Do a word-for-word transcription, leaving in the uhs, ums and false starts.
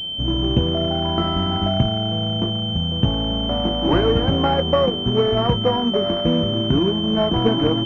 We're in my boat, we're out on the sea, doing nothing but